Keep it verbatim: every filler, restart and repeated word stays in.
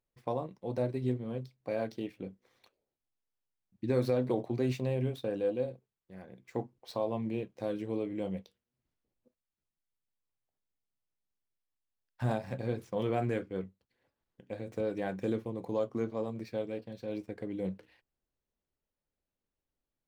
falan o derde girmemek bayağı keyifli. Bir de özellikle okulda işine yarıyorsa hele hele yani çok sağlam bir tercih olabiliyor Mac. Ha, evet onu ben de yapıyorum. Evet evet yani telefonu kulaklığı falan dışarıdayken şarjı takabiliyorum.